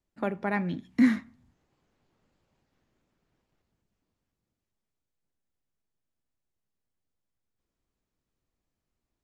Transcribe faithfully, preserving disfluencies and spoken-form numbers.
Mejor para mí.